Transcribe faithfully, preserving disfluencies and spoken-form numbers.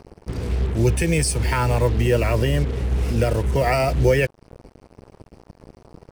وتني سبحان ربي العظيم للركوع بويك